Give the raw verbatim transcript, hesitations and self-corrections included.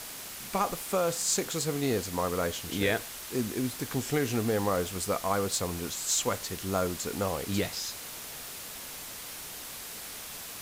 about the first six or seven years of my relationship. Yeah. It, it was the conclusion of me and Rose was that I was someone that sweated loads at night. Yes.